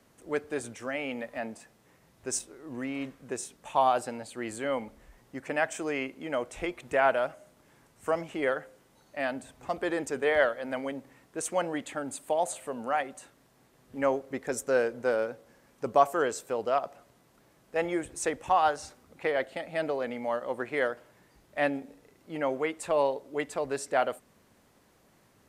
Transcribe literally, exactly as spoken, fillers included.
with this drain and this read, this pause and this resume, you can actually, you know, take data from here and pump it into there. And then when this one returns false from right, you know, because the, the, the buffer is filled up, then you say pause, okay, I can't handle anymore over here. And, you know, wait till, wait till this data